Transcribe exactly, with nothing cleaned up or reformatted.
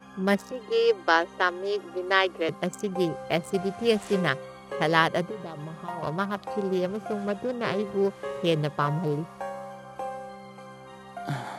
ꯃꯁꯤꯒꯤ balsamic vinaigrette ꯑꯁꯤꯒꯤ ꯑꯦꯁꯤꯗꯤꯇꯤ ꯑꯁꯤꯅ ꯁꯂꯥꯗ ꯑꯗꯨꯗ ꯃꯍꯥꯎ ꯑꯃ ꯍꯥꯞꯆꯤꯜꯂꯤ ꯑꯃꯁꯨꯡ ꯃꯗꯨꯅ ꯑꯩꯕꯨ ꯍꯦꯟꯅ ꯄꯥꯝꯍꯜꯂꯤ꯫